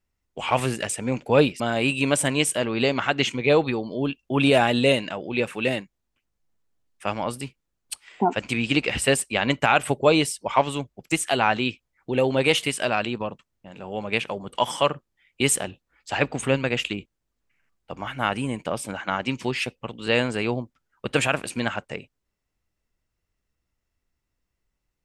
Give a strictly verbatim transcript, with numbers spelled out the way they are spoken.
وحافظ اساميهم كويس، ما يجي مثلا يسأل ويلاقي ما حدش مجاوب يقوم قول قول يا علان او قول يا فلان. فاهمه قصدي؟ طب فانت بيجيلك احساس يعني انت عارفه كويس وحافظه وبتسأل عليه، ولو ما جاش تسأل عليه برضه، يعني لو هو ما جاش او متأخر يسأل صاحبكم فلان ما جاش ليه. طب ما احنا قاعدين، انت اصلا احنا قاعدين في وشك برضه زينا زيهم، وانت مش عارف اسمنا حتى ايه.